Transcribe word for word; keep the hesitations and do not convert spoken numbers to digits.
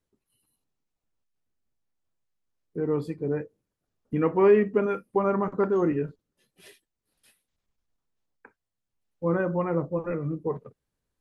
Pero si querés. Y no podéis poner, poner más categorías. Poner, ponerlas, ponerlas, no importa.